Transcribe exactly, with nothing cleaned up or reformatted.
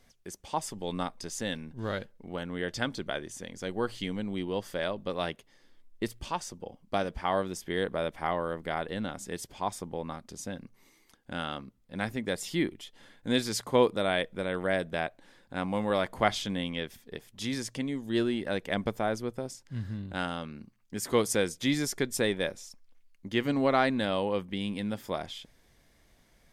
it's possible not to sin right. when we are tempted by these things. Like, we're human, we will fail, but like, it's possible by the power of the Spirit, by the power of God in us. It's possible not to sin. Um, and I think that's huge. And there's this quote that I, that I read that, um, when we're like questioning if, if Jesus, can you really like empathize with us? Mm-hmm. Um, this quote says, Jesus could say this: given what I know of being in the flesh,